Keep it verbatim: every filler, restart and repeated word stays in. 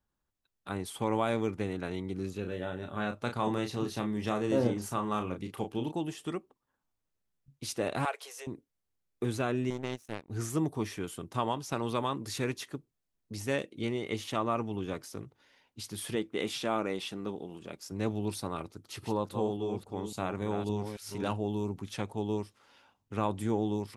hani Survivor denilen İngilizce'de, yani hayatta kalmaya çalışan mücadeleci Evet. insanlarla bir topluluk oluşturup işte herkesin özelliği neyse, hızlı mı koşuyorsun? Tamam, sen o zaman dışarı çıkıp bize yeni eşyalar bulacaksın. İşte sürekli eşya arayışında olacaksın. Ne bulursan artık, çikolata olur, konserve olur, silah olur, bıçak olur, radyo olur.